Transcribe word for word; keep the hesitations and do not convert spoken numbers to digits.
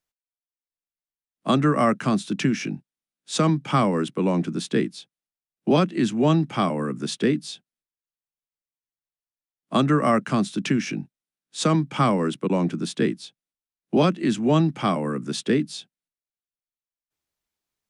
Under our Constitution, some powers belong to the states. What is one power of the states? Under our Constitution, some powers belong to the states. What is one power of the states?